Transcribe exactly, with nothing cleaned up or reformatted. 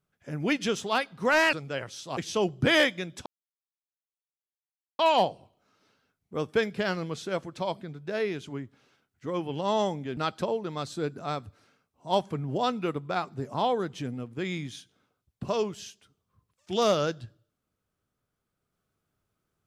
And we just like grass in there, so big and tall. Brother Fincan and myself were talking today as we drove along, and I told him, I said, I've often wondered about the origin of these post-flood